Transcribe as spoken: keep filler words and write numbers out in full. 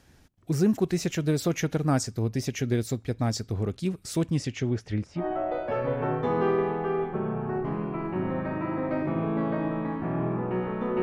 Узимку тисяча дев'ятсот чотирнадцятого — тисяча дев'ятсот п'ятнадцятого років сотні січових стрільців